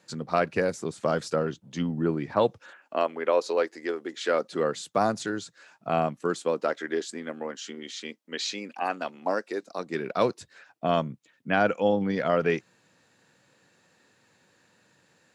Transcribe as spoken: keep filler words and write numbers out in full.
in the podcast, those five stars do really help. Um, we'd also like to give a big shout out to our sponsors. Um, first of all, Doctor Dish, the number one machine, machine on the market. I'll get it out. Um, not only are they